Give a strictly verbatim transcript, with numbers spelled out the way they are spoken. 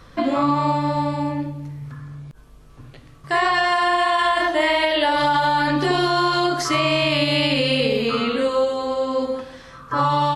Καθελών του ξύλου